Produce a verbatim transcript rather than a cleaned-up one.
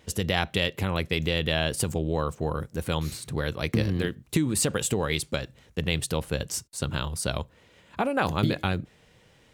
just adapt it kind of like they did uh, Civil War for the films, to where like mm-hmm. uh, they're two separate stories, but the name still fits somehow. So I don't know. I'm, I'm